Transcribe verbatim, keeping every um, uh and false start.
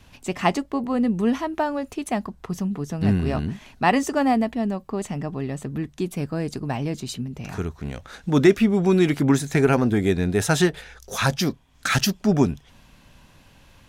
이제 가죽 부분은 물 한 방울 튀지 않고 보송보송하고요. 음. 마른 수건 하나 펴놓고 장갑 올려서 물기 제거해주고 말려주시면 돼요. 그렇군요. 뭐 내피 부분을 이렇게 물 세탁을 하면 되겠는데 사실 가죽, 가죽 부분